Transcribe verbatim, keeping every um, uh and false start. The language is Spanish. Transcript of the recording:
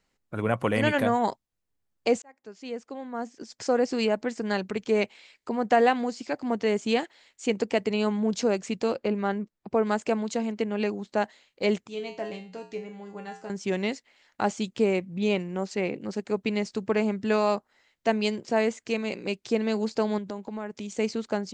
¿Alguna No, no, polémica? no. Exacto, sí, es como más s- sobre su vida personal, porque como tal la música, como te decía, siento que ha tenido mucho éxito. El man, por más que a mucha gente no le gusta, él tiene talento, tiene muy buenas canciones, así que bien, no sé, no sé qué opines tú, por ejemplo, también, ¿sabes qué me, me- quién me gusta un montón como artista y sus canciones?